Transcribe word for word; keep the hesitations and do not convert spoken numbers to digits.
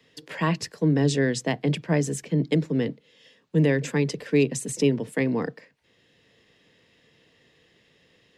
practical measures that enterprises can implement when they're trying to create a sustainable framework.